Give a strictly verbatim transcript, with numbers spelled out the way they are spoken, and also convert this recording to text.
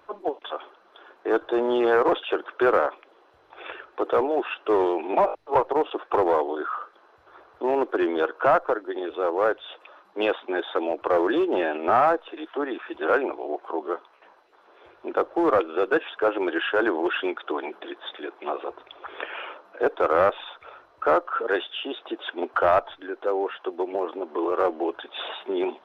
Работа. Это не росчерк пера. Потому что мало вопросов правовых. Ну, например, как организовать местное самоуправление на территории федерального округа. Такую задачу, скажем, решали в Вашингтоне тридцать лет назад. Это раз. Как расчистить МКАД для того, чтобы можно было работать с ним.